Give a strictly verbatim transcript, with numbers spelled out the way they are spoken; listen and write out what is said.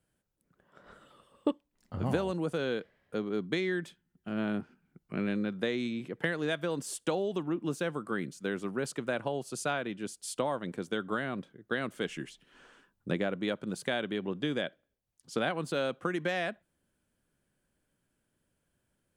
a oh. villain with a, a, a beard. Uh, and then they apparently that villain stole the rootless evergreens. There's a risk of that whole society just starving because they're ground ground fishers. They got to be up in the sky to be able to do that. So that one's uh, pretty bad.